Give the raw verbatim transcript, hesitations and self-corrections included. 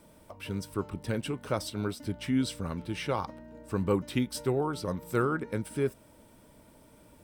options for potential customers to choose from to shop, from boutique stores on third and fifth